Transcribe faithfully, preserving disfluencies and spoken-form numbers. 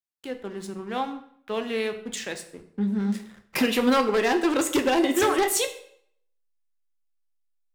то ли за рулем, то ли путешествие. Угу. Короче, много вариантов раскидали. Ну, типа